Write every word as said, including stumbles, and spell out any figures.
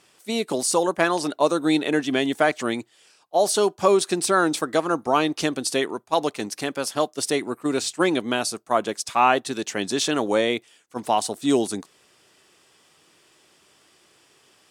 vehicles, solar panels, and other green energy manufacturing also pose concerns for Governor Brian Kemp and state Republicans. Kemp has helped the state recruit a string of massive projects tied to the transition away from fossil fuels, including